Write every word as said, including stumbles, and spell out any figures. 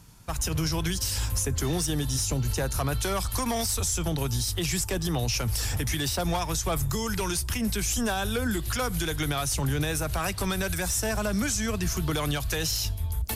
À partir d'aujourd'hui, cette onzième édition du théâtre amateur commence ce vendredi et jusqu'à dimanche. Et puis les Chamois reçoivent Gaulle dans le sprint final. Le club de l'agglomération lyonnaise apparaît comme un adversaire à la mesure des footballeurs niortais.